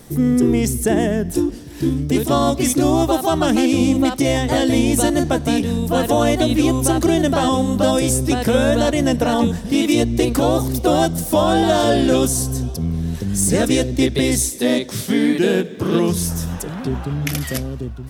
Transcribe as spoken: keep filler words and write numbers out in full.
mistat. Die Frage ist nur, wo fahren wir hin mit der erlesenen Partie? Vor Freude und Wirt am grünen Baum, da ist die Köhlerinnen-Traum. Die Wirtin kocht dort voller Lust, serviert die beste gefühlte Brust.